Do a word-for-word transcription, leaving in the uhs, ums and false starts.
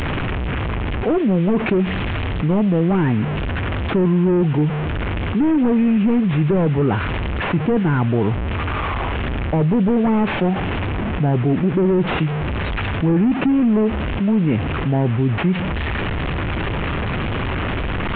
ụmụ nwoke na ụmụ nwanyị toruru ogo na-enweghị ihe njide ọbụla site n'agbụrụ, ọbụbụ nwaafọ ma ọ bụ okpukperechi nwere ike ịlụ nwunye ma ọ bụ di.